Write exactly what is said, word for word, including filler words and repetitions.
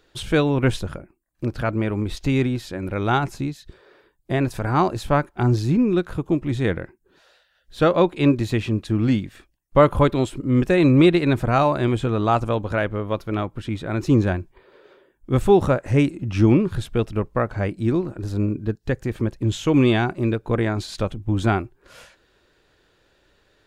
is veel rustiger. Het gaat meer om mysteries en relaties. En het verhaal is vaak aanzienlijk gecompliceerder. Zo ook in Decision to Leave. Park gooit ons meteen midden in een verhaal en we zullen later wel begrijpen wat we nou precies aan het zien zijn. We volgen Hae Jun, gespeeld door Park Hae-il. Dat is een detective met insomnia in de Koreaanse stad Busan.